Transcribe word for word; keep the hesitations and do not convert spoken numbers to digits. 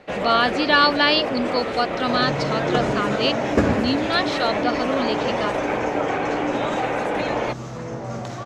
बाजीरावलाई उनको पत्रमा छत्रसालले निम्न शब्दहरू लेखेका थिए।